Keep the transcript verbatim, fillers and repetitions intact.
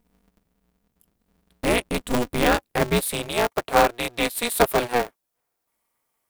ਇਹ Ethiopia Abyssinia ਪਠਾਰ ਦੀ ਦੇਸੀ ਸਫਲ ਹੈ।